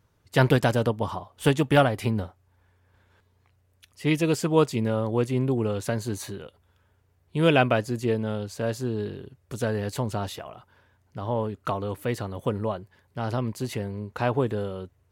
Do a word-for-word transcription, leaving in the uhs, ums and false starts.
这样对大家都不好，所以就不要来听了。其实这个试播集呢，我已经录了三四次了，因为蓝白之间呢实在是不再冲杀小了，然后搞得非常的混乱。那他们之前开会的